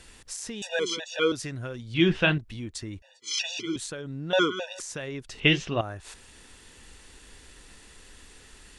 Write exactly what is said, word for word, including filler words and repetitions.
See her shows in her youth and beauty, she who so nobly saved his life.